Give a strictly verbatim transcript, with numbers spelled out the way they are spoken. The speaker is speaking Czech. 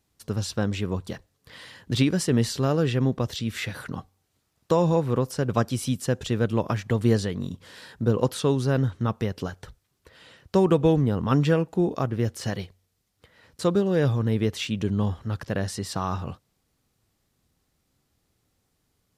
ve svém životě. Dříve si myslel, že mu patří všechno. Toho v roce dva tisíce přivedlo až do vězení. Byl odsouzen na pět let. Tou dobou měl manželku a dvě dcery. Co bylo jeho největší dno, na které si sáhl?